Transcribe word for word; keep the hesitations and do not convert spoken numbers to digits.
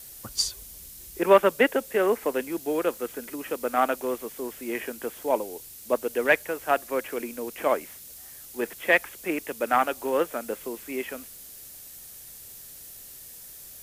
What's... It was a bitter pill for the new board of the Saint Lucia Banana Growers Association to swallow, but the directors had virtually no choice, with checks paid to banana growers and associations